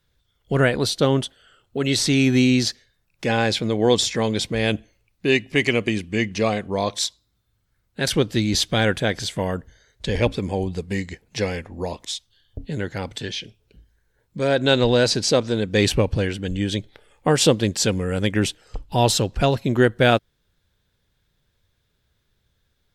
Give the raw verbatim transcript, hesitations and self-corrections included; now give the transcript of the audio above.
What are Atlas stones? When you see these guys from the World's Strongest Man, big picking up these big giant rocks, that's what the spider taxes for, to help them hold the big giant rocks in their competition. But nonetheless, it's something that baseball players have been using, or something similar. I think there's also Pelican grip out.